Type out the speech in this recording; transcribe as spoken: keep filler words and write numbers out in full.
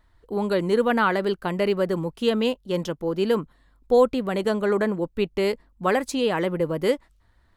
உங்கள் நிறுவன அளவில் கண்டறிவது முக்கியமே என்ற போதிலும், போட்டி வணிகங்களுடன் ஒப்பிட்டு வளர்ச்சியை அளவிடுவது.